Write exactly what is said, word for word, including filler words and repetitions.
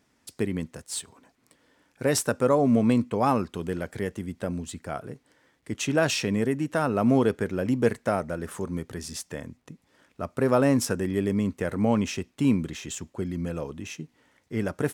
sperimentazione. Resta però un momento alto della creatività musicale che ci lascia in eredità l'amore per la libertà dalle forme preesistenti, la prevalenza degli elementi armonici e timbrici su quelli melodici e la preferenza